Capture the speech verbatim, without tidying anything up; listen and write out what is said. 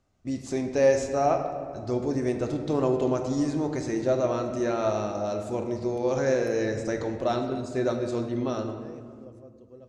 Pizzo in testa, dopo diventa tutto un automatismo che sei già davanti a- al fornitore, stai comprando, stai dando i soldi in mano.